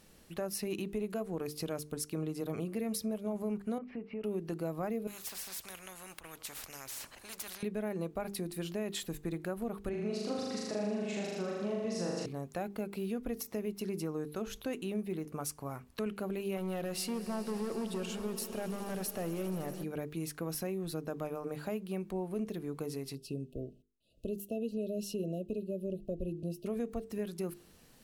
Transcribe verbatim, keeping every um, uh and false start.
консультации и переговоры с тираспольским лидером Игорем Смирновым, но, цитируют, договаривается со Смирновым против нас. Лидер либеральной партии утверждает, что в переговорах приднестровской стороне участвовать не обязательно, так как ее представители делают то, что им велит Москва. Только влияние России в Молдове удерживает страну на расстоянии от Европейского Союза, добавил Михай Гемпу в интервью газете «Тимпл». Представитель России на переговорах по Приднестровью подтвердил